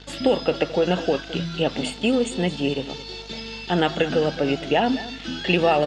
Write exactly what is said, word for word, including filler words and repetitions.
восторг от такой находки и опустилась на дерево. Она прыгала по ветвям, клевала